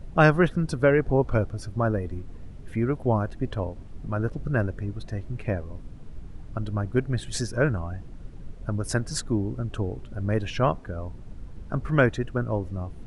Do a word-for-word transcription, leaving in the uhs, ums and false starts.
I have written to very poor purpose of my lady, if you require to be told that my little Penelope was taken care of, under my good mistress's own eye, and was sent to school and taught and made a sharp girl, and promoted when old enough